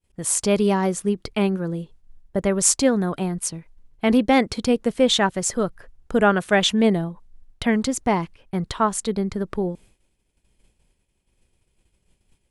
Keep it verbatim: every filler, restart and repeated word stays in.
The steady eyes leaped angrily, but there was still no answer, and he bent to take the fish off his hook, put on a fresh minnow, turned his back, and tossed it into the pool.